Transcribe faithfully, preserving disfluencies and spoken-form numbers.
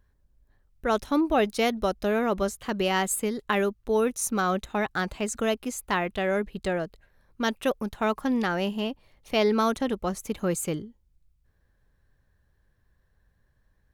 প্ৰথম পৰ্যায়ত বতৰৰ অৱস্থা বেয়া আছিল আৰু পৰ্টছমাউথৰ আঠাইছ গৰাকী ষ্টাৰ্টাৰৰ ভিতৰত মাত্ৰ ওঠৰখন নাৱেহে ফেলমাউথত উপস্থিত হৈছিল।